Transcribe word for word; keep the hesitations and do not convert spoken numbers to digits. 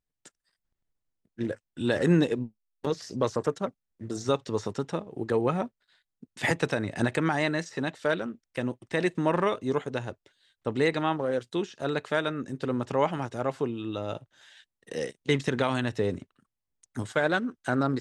لا- لان بص بساطتها، بالظبط بساطتها وجوها في حتة تانية. انا كان معايا ناس هناك فعلا كانوا تالت مرة يروحوا دهب. طب ليه يا جماعة ما غيرتوش؟ قال لك فعلا انتوا لما تروحوا ما هتعرفوا ال- آه، ليه بترجعوا هنا تاني. وفعلا انا